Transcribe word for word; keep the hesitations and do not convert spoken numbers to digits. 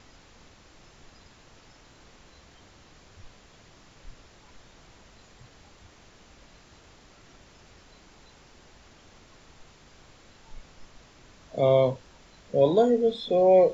اه والله بص هو